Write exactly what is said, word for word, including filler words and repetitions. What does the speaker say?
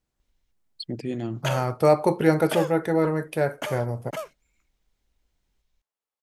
इसमें थी ना। हाँ, तो आपको प्रियंका चोपड़ा के बारे में क्या ख्याल होता है?